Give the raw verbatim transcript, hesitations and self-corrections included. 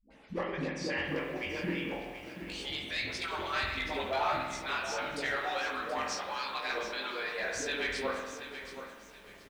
From the consent of we the people. Key things to remind people about. It's not so terrible to ever once in a while have a bit of a yeah, civics work.